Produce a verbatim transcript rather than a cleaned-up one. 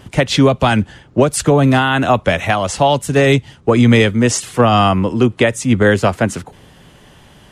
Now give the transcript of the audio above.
catch you up on what's going on up at Halas Hall today, what you may have missed from Luke Getsy, Bears offensive coordinator.